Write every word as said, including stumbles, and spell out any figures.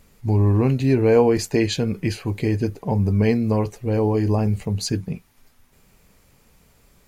Murrurundi railway station is located on the Main North railway line from Sydney.